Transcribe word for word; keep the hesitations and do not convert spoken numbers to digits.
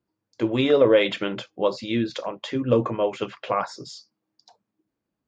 The wheel arrangement was used on two locomotive classes.